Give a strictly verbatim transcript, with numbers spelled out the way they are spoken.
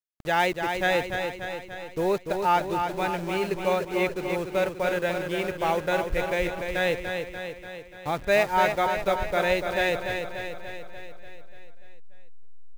जाइत छै। दोस्त आ दुश्मन मिल कऽ एक दोसर पर रंगीन पाउडर फेंकैत छै, हंसै आ गपशप करैत छै।